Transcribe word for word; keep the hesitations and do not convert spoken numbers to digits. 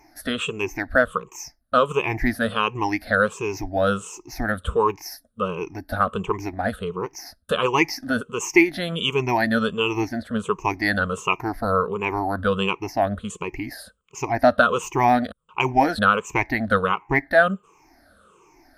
station as their preference. Of the entries they had, Malik Harris's was sort of towards the, the top in terms of my favorites. I liked the, the staging, even though I know that none of those instruments are plugged in. I'm a sucker for whenever we're building up the song piece by piece. So I thought that was strong. I was not expecting the rap breakdown.